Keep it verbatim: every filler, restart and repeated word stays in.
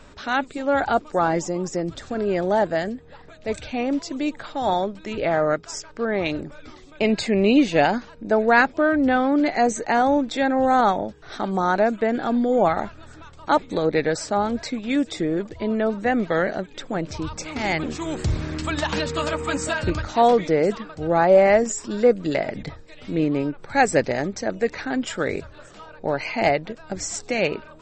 popular uprisings in twenty eleven that came to be called the Arab Spring. In Tunisia, the rapper known as El General, Hamada Ben Amour, uploaded a song to YouTube in November of twenty ten. He called it Rais Libled, meaning president of the country or head of state.